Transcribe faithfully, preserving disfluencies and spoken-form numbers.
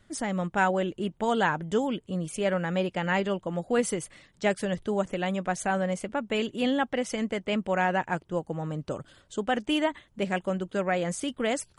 Simon Powell y Paula Abdul iniciaron American Idol como jueces. Jackson estuvo hasta el año pasado en ese papel y en la presente temporada actuó como mentor. Su partida deja al conductor Ryan Seacrest